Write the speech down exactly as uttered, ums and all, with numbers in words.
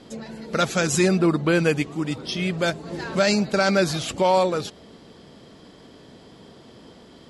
para a Fazenda Urbana de Curitiba, vai entrar nas escolas.